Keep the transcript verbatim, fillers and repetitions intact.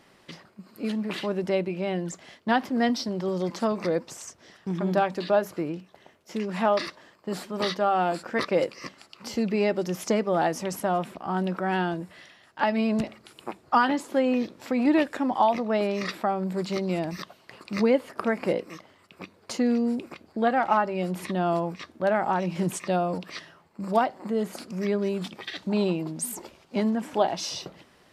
even before the day begins, not to mention the little toe grips mm-hmm. from Doctor Busby to help this little dog, Cricket, to be able to stabilize herself on the ground. I mean, honestly, for you to come all the way from Virginia with Cricket to let our audience know, let our audience know what this really means in the flesh